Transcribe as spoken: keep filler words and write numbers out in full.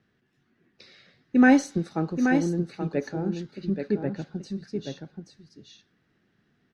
Die meisten frankophonen Quebecer sprechen Quebecer Französisch.